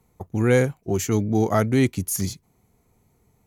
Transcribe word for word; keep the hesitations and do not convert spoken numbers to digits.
Àkúrẹ́, Òṣogbo, Adó-Èkìtì.